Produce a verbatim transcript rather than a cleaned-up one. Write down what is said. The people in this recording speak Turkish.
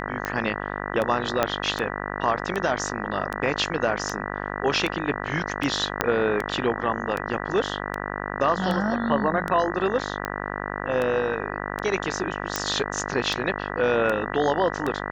büyük hani yabancılar işte parti mi dersin buna, batch mi dersin? O şekilde büyük bir e, kilogramda yapılır. Daha sonrasında kazana kaldırılır. E, gerekirse üst üste streçlenip e, dolaba atılır.